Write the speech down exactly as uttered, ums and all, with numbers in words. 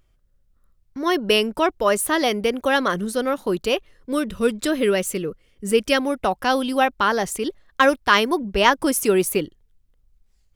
মই বেংকৰ পইচা লেনদেন কৰা মানুহজনৰ সৈতে মোৰ ধৈৰ্য্য হেৰুৱাইছিলোঁ যেতিয়া মোৰ টকা উলিওৱাৰ পাল আছিল আৰু তাই মোক বেয়াকৈ চিঞৰিছিল।